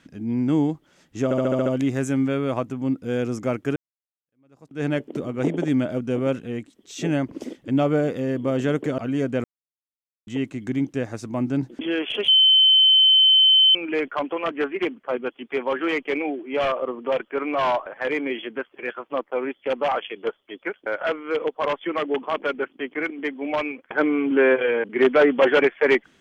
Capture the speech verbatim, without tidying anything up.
نو جالی هزم و حتی بون رزگار کرد خود هنگ تو آگاهی بدیم او دور چنه نابه باجارو که علیه در جیه که گرینگ ته حساباندن شش لکانتونا جزیره بتایبتی پیواجوی که نو یا رزگار کرنا هرمی جدست ریخصنا تروریست یا داعش دست بکر او اپراسیونا گوگهات دست بکرن بگومان هم لگریدای باجار سرک